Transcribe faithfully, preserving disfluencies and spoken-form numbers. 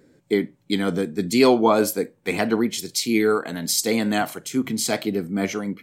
It, you know, the, the deal was that they had to reach the tier and then stay in that for two consecutive measuring